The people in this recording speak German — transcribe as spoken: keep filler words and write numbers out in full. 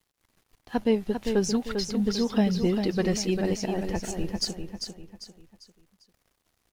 Dabei wird versucht, dem Besucher ein Bild über das jeweilige Alltagsleben zu geben.